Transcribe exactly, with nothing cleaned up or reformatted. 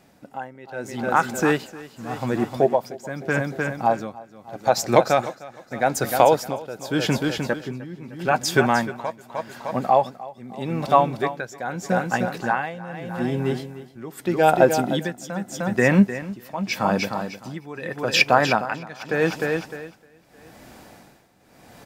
ein Meter siebenundachtzig, machen wir die Probe aufs Exempel, also da passt locker eine ganze Faust noch dazwischen. Ich habe genügend Platz für meinen Kopf und auch im Innenraum wirkt das Ganze ein klein wenig luftiger als im Ibiza, denn die Frontscheibe, die wurde etwas steiler angestellt.